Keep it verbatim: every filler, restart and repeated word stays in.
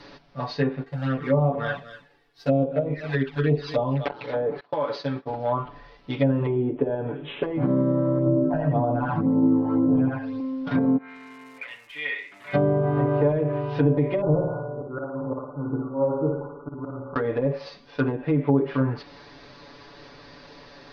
I'll see if I can help you out, mate. So basically for this song, uh, it's quite a simple one. You're going to need um, C, A minor, F, and G. Okay, for the beginner, run through this. For the people which are in